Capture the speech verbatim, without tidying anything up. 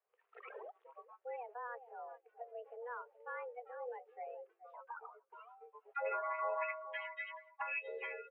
We have also, but we cannot find the Duma tree.